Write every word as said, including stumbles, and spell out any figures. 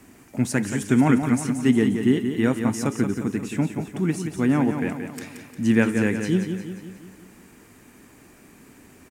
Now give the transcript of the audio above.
consacre justement le principe d'égalité et offre un socle de protection pour tous les citoyens européens. Diverses directives